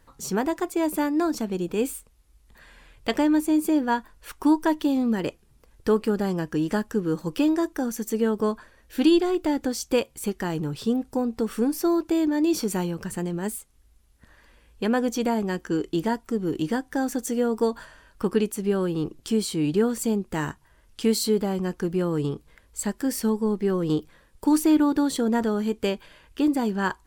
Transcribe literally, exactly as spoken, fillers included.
島田克也さんのおしゃべりです。高山先生は福岡県生まれ、東京大学医学部保健学科を卒業後、フリーライターとして世界の貧困と紛争をテーマに取材を重ねます。山口大学医学部医学科を卒業後、国立病院九州医療センター、九州大学病院、佐久総合病院、厚生労働省などを経て、現在は